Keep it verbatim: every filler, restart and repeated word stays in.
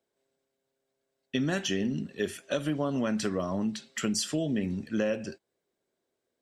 Imagine if everyone went around transforming lead